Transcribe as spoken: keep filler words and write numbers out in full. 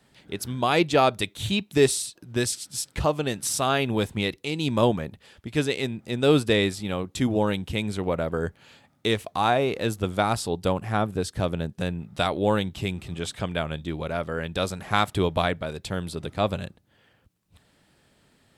It's my job to keep this this covenant sign with me at any moment, because in, in those days, you know, two warring kings or whatever, if I, as the vassal, don't have this covenant, then that warring king can just come down and do whatever and doesn't have to abide by the terms of the covenant.